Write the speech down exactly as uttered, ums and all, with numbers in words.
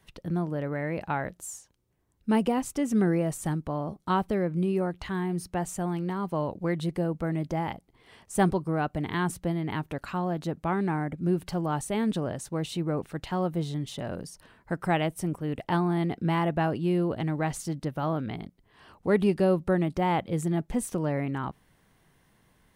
in the literary arts. My guest is Maria Semple, author of New York Times bestselling novel Where'd You Go, Bernadette? Semple grew up in Aspen and after college at Barnard moved to Los Angeles, where she wrote for television shows. Her credits include Ellen, Mad About You, and Arrested Development. Where'd You Go, Bernadette is an epistolary novel.